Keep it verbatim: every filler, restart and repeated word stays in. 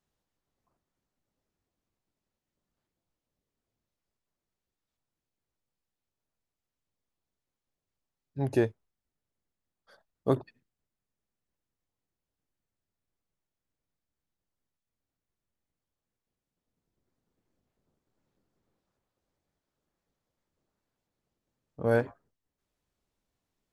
Ok. Ok. Ouais.